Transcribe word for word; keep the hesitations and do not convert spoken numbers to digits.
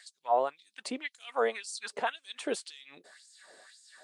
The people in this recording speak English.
basketball, and the team you're covering is, is kind of interesting.